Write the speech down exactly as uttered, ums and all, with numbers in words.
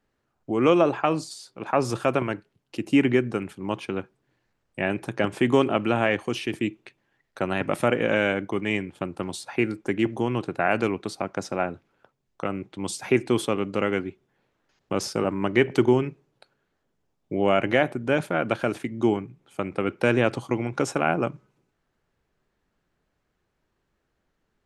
ولولا الحظ الحظ خدمك كتير جدا في الماتش ده. يعني انت كان في جون قبلها هيخش فيك، كان هيبقى فرق آه، جونين، فانت مستحيل تجيب جون وتتعادل وتصعد كأس العالم. كانت مستحيل توصل للدرجة دي. بس لما جبت جون ورجعت تدافع دخل فيك جون، فانت بالتالي هتخرج من كأس العالم.